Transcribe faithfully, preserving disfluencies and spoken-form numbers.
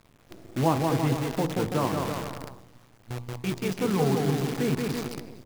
What is it for the dog? It is the Lord who speaks.